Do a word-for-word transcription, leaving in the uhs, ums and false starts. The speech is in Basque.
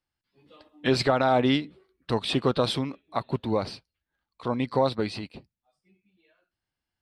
Ez gara ari toxikotasun akutuaz, kronikoaz baizik.